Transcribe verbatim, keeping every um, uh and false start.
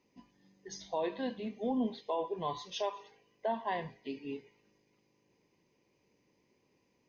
Ist heute die Wohnungsbaugenossenschaft Daheim eG.